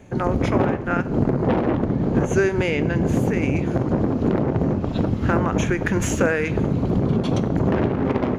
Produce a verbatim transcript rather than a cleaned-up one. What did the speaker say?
and I'll try and uh, zoom in and see how much we can see.